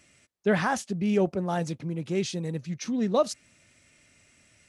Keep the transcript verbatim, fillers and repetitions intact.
there has to be open lines of communication. And if you truly love